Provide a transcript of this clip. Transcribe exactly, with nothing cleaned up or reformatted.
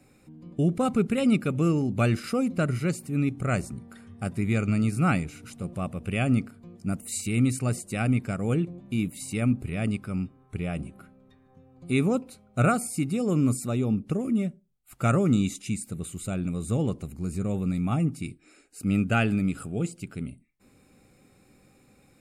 У папы Пряника был большой торжественный праздник. А ты верно не знаешь, что папа Пряник над всеми сластями король и всем пряникам пряник. И вот раз сидел он на своем троне, в короне из чистого сусального золота, в глазированной мантии, с миндальными хвостиками,